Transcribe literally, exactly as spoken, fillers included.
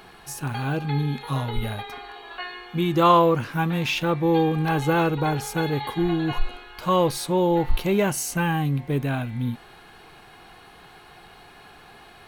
سحر می آید. بیدار همه شب و نظر بر سر کوه، تا صبح کی از سنگ به در می